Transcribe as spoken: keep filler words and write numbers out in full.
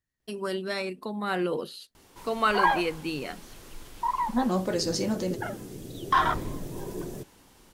y vuelve a ir como a los, como a los diez días. Ah, no, pero eso así no tiene.